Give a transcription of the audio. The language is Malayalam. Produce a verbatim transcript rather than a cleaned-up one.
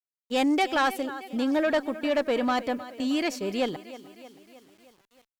എന്റെ ക്ലാസ്സിൽ നിങ്ങളുടെ കുട്ടിയുടെ പെരുമാറ്റം തീരെ ശരിയല്ല.